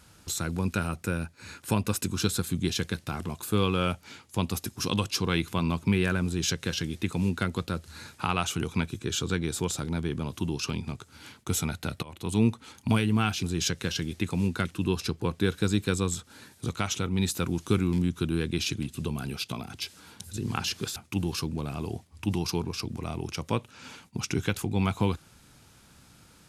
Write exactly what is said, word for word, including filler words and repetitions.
országban, tehát fantasztikus összefüggéseket tárnak föl, fantasztikus adatsoraik vannak, mély elemzésekkel segítik a munkánkat, tehát hálás vagyok nekik, és az egész ország nevében a tudósainknak köszönettel tartozunk. Ma egy más elemzésekkel segítik a munkánk, tudós csoport érkezik, ez, az, ez a Kásler miniszter úr körül működő egészségügyi tudományos tanács. Ez egy másik össze, tudósokból álló, tudós orvosokból álló csapat. Most őket fogom meghallgatni.